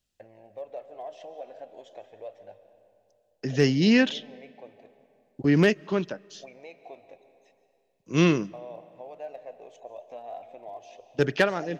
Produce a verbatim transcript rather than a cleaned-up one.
كان برضه ألفين وعشرة هو اللي خد اوسكار في الوقت ده. ذا يير وي ميك كونتاكت. وي ميك كونتاكت امم اه هو ده اللي خد اوسكار وقتها ألفين وعشرة. ده بيتكلم عن ايه